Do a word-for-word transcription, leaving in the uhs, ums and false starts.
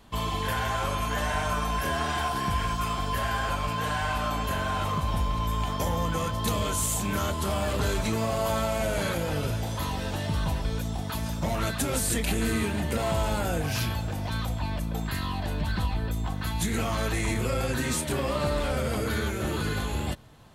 On a tous notre heure de gloire. On a tous écrit une page du grand livre d'histoire.